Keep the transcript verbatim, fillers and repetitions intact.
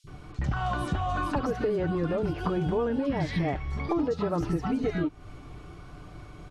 Ako ste jedni od onih koji vole nejasne, onda će vam se svidjeti